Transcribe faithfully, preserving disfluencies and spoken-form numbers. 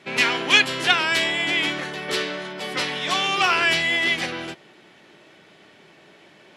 Now we're dying from your lying.